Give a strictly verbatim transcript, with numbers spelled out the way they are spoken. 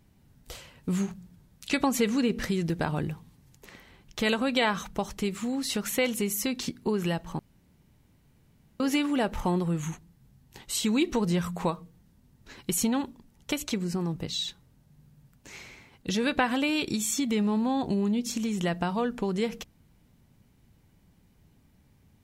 Vous, que pensez-vous des prises de parole ? Quel regard portez-vous sur celles et ceux qui osent la prendre ? Osez-vous la prendre, vous ? Si oui, pour dire quoi ? Et sinon, qu'est-ce qui vous en empêche ? Je veux parler ici des moments où on utilise la parole pour dire